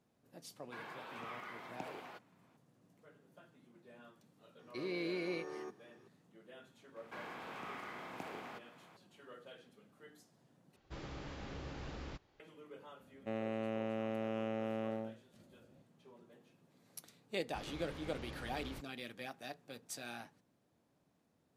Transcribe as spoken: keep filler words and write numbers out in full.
That's probably the clip you want to have. But the fact that you were down, uh, not yeah. only then you were down to two rotations, down to two rotations when Cripps. It's a little bit harder for you. Rotations with just two on the bench. Yeah, it does. You got you got to be creative, no doubt about that. But. Uh,